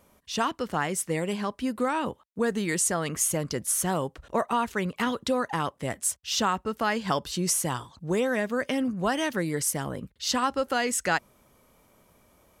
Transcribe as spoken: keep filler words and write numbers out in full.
Shopify's there to help you grow. Whether you're selling scented soap or offering outdoor outfits, Shopify helps you sell. Wherever and whatever you're selling, Shopify's got